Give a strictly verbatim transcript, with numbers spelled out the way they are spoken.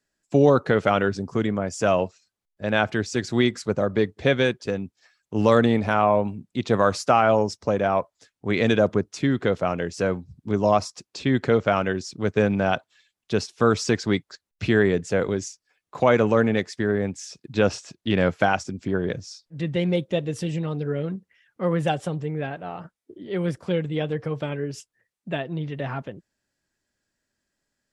four co-founders, including myself. And after six weeks with our big pivot and learning how each of our styles played out, we ended up with two co-founders. So we lost two co-founders within that just first six week period. So it was quite a learning experience, just, you know, fast and furious. Did they make that decision on their own? Or was that something that uh, it was clear to the other co-founders that needed to happen?